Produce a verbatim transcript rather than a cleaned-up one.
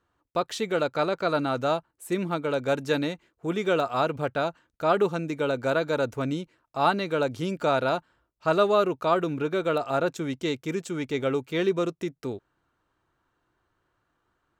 ಪಕ್ಷಿಗಳ ಕಲಕಲನಾದ, ಸಿಂಹಗಳ ಗರ್ಜನೆ, ಹುಲಿಗಳ ಆರ್ಭಟ, ಕಾಡುಹಂದಿಗಳ ಗರಗರ ಧ್ವನಿ, ಆನೆಗಳ ಘೀಂಕಾರ, ಹಲವಾರು ಕಾಡು ಮೃಗಗಳ ಅರಚುವಿಕೆ ಕಿರುಚುವಿಕೆಗಳು ಕೇಳಿಬರುತ್ತಿತ್ತು.